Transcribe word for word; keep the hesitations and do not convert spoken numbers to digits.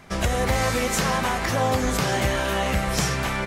And every time I close my eyes